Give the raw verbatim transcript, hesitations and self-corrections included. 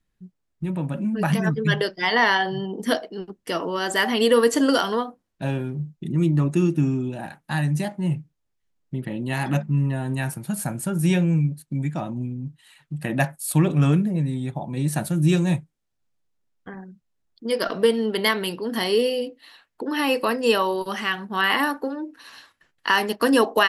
nhưng mà vẫn Gửi bán cao được nhưng mà tiền. được cái là thợ, kiểu giá thành đi đôi với chất lượng đúng không? Ừ, kiểu như mình đầu tư từ A A đến Z nhỉ, mình phải nhà đặt nhà, nhà sản xuất sản xuất riêng, với cả phải đặt số lượng lớn thì, thì họ mới sản xuất riêng ấy. À. Như ở bên Việt Nam mình cũng thấy cũng hay có nhiều hàng hóa cũng à, có nhiều quà